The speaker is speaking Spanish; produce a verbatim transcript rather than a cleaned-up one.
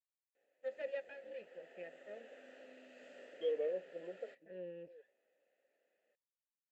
No sería tan rico, ¿cierto? Eh,